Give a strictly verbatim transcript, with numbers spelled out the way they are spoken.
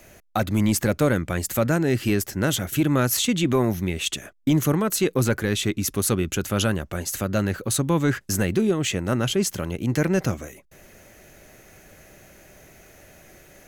Administratorem państwa danych jest nasza firma z siedzibą w mieście. Informacje o zakresie i sposobie przetwarzania państwa danych osobowych znajdują się na naszej stronie internetowej.